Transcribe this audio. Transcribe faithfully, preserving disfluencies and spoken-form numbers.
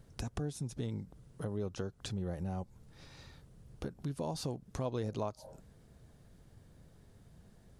that person's being a real jerk to me right now. But we've also probably had lots...